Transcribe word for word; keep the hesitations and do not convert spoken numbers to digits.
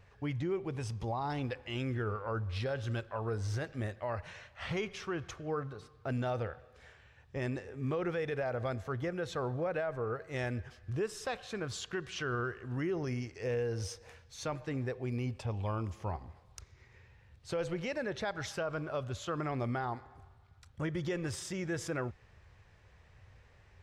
We do it with this blind anger or judgment or resentment or hatred toward another, and motivated out of unforgiveness or whatever. And this section of Scripture really is something that we need to learn from. So as we get into chapter seven of the Sermon on the Mount, we begin to see this in a